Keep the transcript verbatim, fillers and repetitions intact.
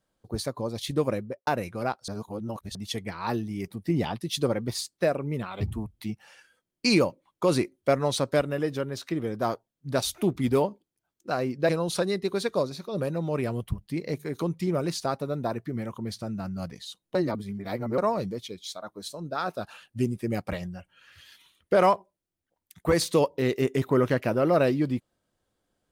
Questa cosa ci dovrebbe, a regola, secondo che si dice Galli e tutti gli altri, ci dovrebbe sterminare tutti. Io, così, per non saperne leggere né scrivere, da, da stupido, dai, dai, che non sa niente di queste cose, secondo me non moriamo tutti e, e continua l'estate ad andare più o meno come sta andando adesso. Poi gli altri mi diranno, invece ci sarà questa ondata, venitemi a prendere. Però questo è, è, è quello che accade. Allora io dico,